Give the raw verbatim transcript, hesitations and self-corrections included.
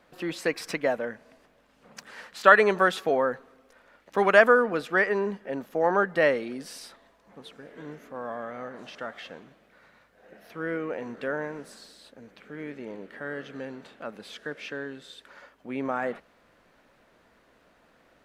through six together. Starting in verse four, for whatever was written in former days was written for our instruction, through endurance and through the encouragement of the Scriptures, we might